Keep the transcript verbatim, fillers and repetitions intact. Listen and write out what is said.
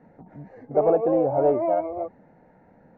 Double चली आ गई।